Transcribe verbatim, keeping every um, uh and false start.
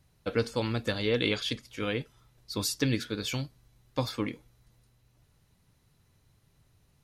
La plateforme matérielle est architecturée sur le système d'exploitation Portfolio.